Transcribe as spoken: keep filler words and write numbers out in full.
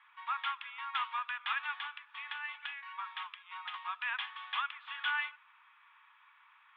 Passa novinha analfabeta, olha, vamos ensinar inglês. Passa novinha analfabeta, vamos ensinar inglês.